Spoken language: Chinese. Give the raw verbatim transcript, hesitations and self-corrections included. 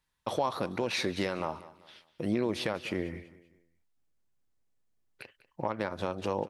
花很多时间了，一路下去，花两三周。